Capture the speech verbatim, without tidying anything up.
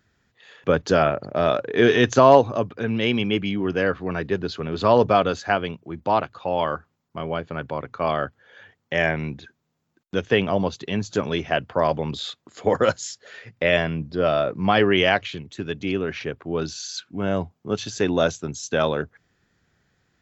But uh, uh, it, it's all, uh, and Amy, maybe you were there for when I did this one. It was all about us having, we bought a car. My wife and I bought a car, and the thing almost instantly had problems for us. And uh, my reaction to the dealership was, well, let's just say less than stellar.